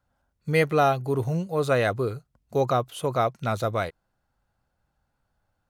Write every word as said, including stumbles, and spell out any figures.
मेब्ला गुरहं अजायाबो गगाब सगाब नाजाबाय